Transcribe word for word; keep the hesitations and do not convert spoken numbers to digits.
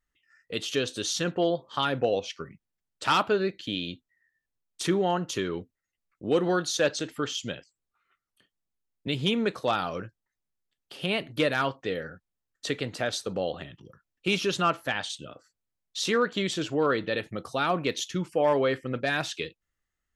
It's just a simple high ball screen. Top of the key, two on two. Woodward sets it for Smith. Naheem McLeod can't get out there to contest the ball handler. He's just not fast enough. Syracuse is worried that if McLeod gets too far away from the basket,